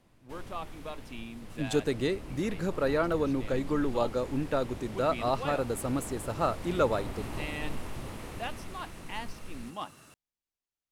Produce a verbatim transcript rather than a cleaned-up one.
ಜೊತೆಗೆ ದೀರ್ಘ ಪ್ರಯಾಣವನ್ನು ಕೈಗೊಳ್ಳುವಾಗ ಉಂಟಾಗುತ್ತಿದ್ದ ಆಹಾರದ ಸಮಸ್ಯೆ ಸಹ ಇಲ್ಲವಾಯಿತು.